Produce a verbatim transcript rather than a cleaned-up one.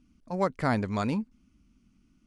What kind of money?